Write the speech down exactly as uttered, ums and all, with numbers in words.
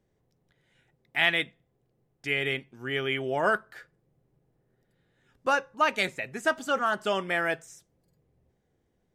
And it didn't really work. But like I said, this episode on its own merits,